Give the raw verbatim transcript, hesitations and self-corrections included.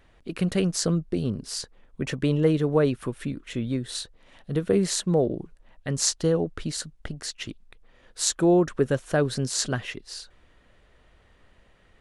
It contains some beans, which have been laid away for future use, and a very small and stale piece of pig's cheek, scored with a thousand slashes.